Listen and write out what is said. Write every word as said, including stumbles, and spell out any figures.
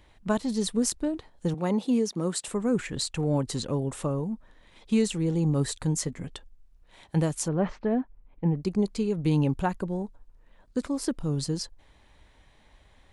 But it is whispered that when he is most ferocious towards his old foe, he is really most considerate, and that Celesta, in the dignity of being implacable, little supposes